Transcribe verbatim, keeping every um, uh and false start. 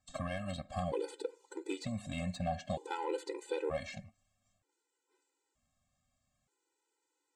career as a powerlifter, competing for the International Powerlifting Federation.